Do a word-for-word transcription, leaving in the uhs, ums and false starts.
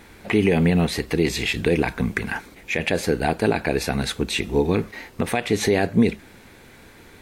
aprilie o mie nouă sute treizeci și doi la Câmpina. Și această dată la care s-a născut și Gogol mă face să-i admir.